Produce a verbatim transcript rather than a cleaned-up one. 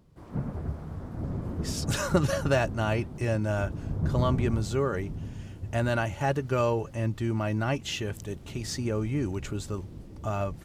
that night in uh, Columbia, Missouri. And then I had to go and do my night shift at K C O U, which was the uh,